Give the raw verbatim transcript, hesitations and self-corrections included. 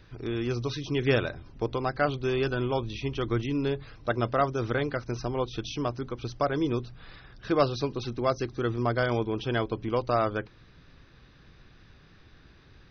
jest dosyć niewiele, bo to na każdy jeden lot dziesięciogodzinny tak naprawdę w rękach ten samolot się trzyma tylko przez parę minut, chyba że są to sytuacje, które wymagają odłączenia autopilota, w jak